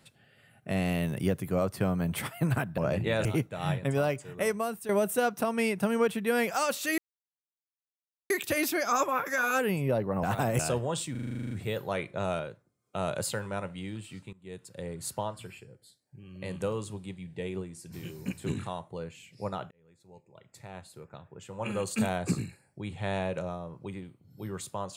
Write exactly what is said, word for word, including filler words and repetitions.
and you have to go up to him and try and not die. Yeah, not die. And, and be like, "Hey, Monster, what's up? Tell me, tell me what you're doing." Oh shit, you're chasing me! Oh my god! And you like run away. So once you hit like uh, uh, a certain amount of views, you can get a sponsorships, mm. and those will give you dailies to do to accomplish. Well, not dailies, well, like tasks to accomplish. And one of those tasks we had, uh, we we were sponsored.